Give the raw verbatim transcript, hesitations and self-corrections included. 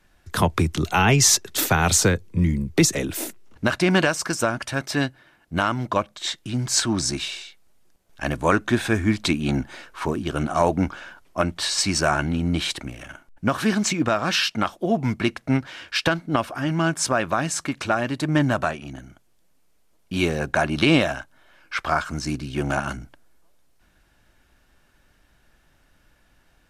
Kapitel eins, die Verse neun bis elf. Nachdem er das gesagt hatte, nahm Gott ihn zu sich. Eine Wolke verhüllte ihn vor ihren Augen, und sie sahen ihn nicht mehr. Noch während sie überrascht nach oben blickten, standen auf einmal zwei weiß gekleidete Männer bei ihnen. »Ihr Galiläer«, sprachen sie die Jünger an.